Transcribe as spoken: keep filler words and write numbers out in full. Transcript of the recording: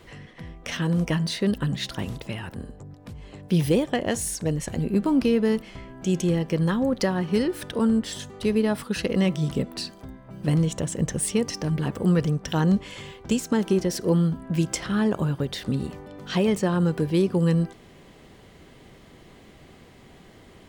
kann ganz schön anstrengend werden. Wie wäre es, wenn es eine Übung gäbe, die dir genau da hilft und dir wieder frische Energie gibt? Wenn dich das interessiert, dann bleib unbedingt dran. Diesmal geht es um Vitaleurythmie, heilsame Bewegungen,